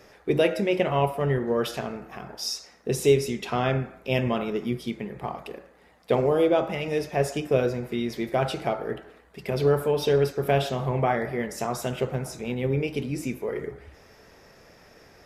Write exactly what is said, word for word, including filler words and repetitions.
We'd like to make an offer on your Rohrstown house. This saves you time and money that you keep in your pocket. Don't worry about paying those pesky closing fees. We've got you covered. Because we're a full-service professional home buyer here in South Central Pennsylvania, we make it easy for you.